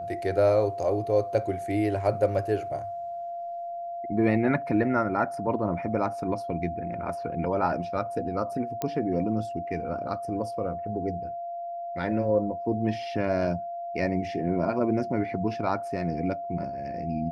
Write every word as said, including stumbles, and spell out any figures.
قد كده وت- وتقعد تاكل فيه لحد ما تشبع. بما اننا اتكلمنا عن العدس، برضه انا بحب العدس الاصفر جدا. يعني العدس اللي هو الع... مش العدس العدس اللي في الكشري بيبقى لونه اسود كده، لا العدس الاصفر انا بحبه جدا. مع انه هو المفروض مش، يعني مش اغلب الناس ما بيحبوش العدس، يعني يقول لك ما...